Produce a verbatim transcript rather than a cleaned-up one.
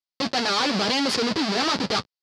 இப்ப அந்த ஆள் வரேன்னு சொல்லிட்டு ஏமாத்திட்டான்.